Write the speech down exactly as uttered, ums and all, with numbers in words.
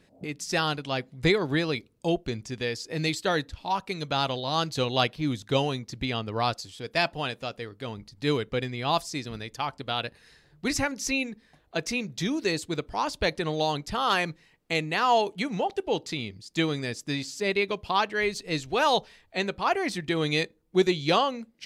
it sounded like they were really open to this, and they started talking about Alonso like he was going to be on the roster. So at that point, I thought they were going to do it. But in the offseason, when they talked about it, we just haven't seen a team do this with a prospect in a long time. And now you have multiple teams doing this, the San Diego Padres as well. And the Padres are doing it with a young